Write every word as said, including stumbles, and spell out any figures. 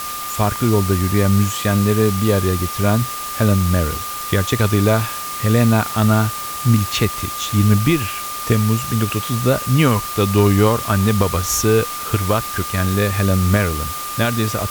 farklı yolda yürüyen müzisyenleri bir araya getiren Helen Merrill. Gerçek adıyla Helena Anna Milcetic. yirmi bir Temmuz bin dokuz yüz otuzda New York'ta doğuyor. Anne babası Hırvat kökenli Helen Merrill'ın. Neredeyse